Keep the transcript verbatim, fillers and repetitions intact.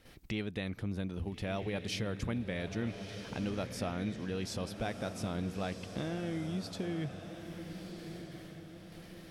David then comes into the hotel. We had to share a twin bedroom. I know that sounds really suspect. That sounds like, oh, you used to...